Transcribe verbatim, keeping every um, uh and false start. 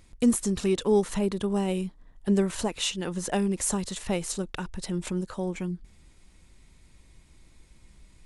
Instantly it all faded away, and the reflection of his own excited face looked up at him from the cauldron.